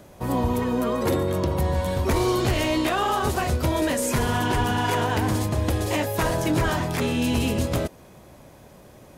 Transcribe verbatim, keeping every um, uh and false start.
O melhor vai começar. É Fátima aqui.